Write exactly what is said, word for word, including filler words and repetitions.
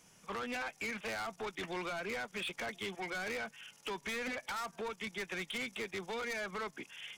χρόνια ήρθε από τη Βουλγαρία, φυσικά και η Βουλγαρία το πήρε από την κεντρική και τη βόρεια Ευρώπη.